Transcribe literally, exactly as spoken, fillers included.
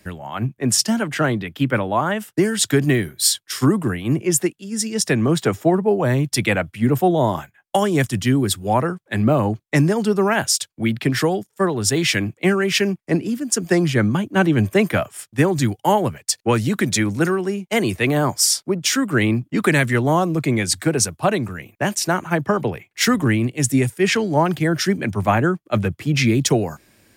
your lawn. Instead of trying to keep it alive, there's good news. TruGreen is the easiest and most affordable way to get a beautiful lawn. All you have to do is water and mow, and they'll do the rest. Weed control, fertilization, aeration, and even some things you might not even think of. They'll do all of it, while you can do literally anything else. With TruGreen, you can have your lawn looking as good as a putting green. That's not hyperbole. TruGreen is the official lawn care treatment provider of the P G A Tour.